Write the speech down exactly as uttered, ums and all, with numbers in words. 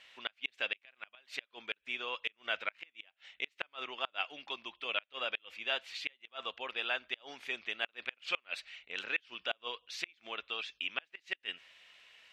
Una fiesta de carnaval se ha convertido en una tragedia. Esta madrugada, un conductor a toda velocidad se ha llevado por delante a un centenar de personas. El resultado, seis muertos y más de setenta.